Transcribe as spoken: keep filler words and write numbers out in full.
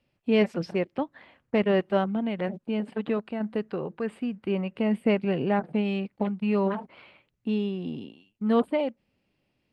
Y eso, ¿cierto? Pero de todas maneras pienso yo que ante todo, pues sí, tiene que ser la fe con Dios y no sé,